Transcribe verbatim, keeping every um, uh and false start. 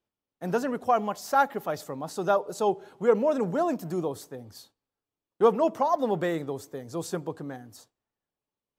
and doesn't require much sacrifice from us, so that so we are more than willing to do those things. You have no problem obeying those things, those simple commands.